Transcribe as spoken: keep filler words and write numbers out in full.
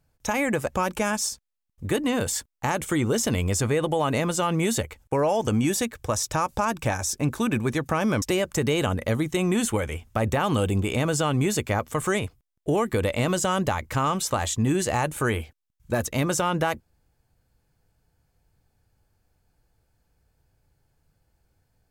Tired of podcasts? Good news. Ad-free listening is available on Amazon Music for all the music plus top podcasts included with your Prime membership. Stay up to date on everything newsworthy by downloading the Amazon Music app for free or go to amazon.com slash news ad free. That's amazon dot com.